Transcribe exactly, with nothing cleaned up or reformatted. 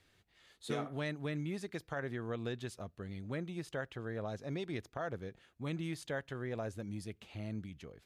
So yeah. when, when music is part of your religious upbringing, when do you start to realize, and maybe it's part of it, when do you start to realize that music can be joyful?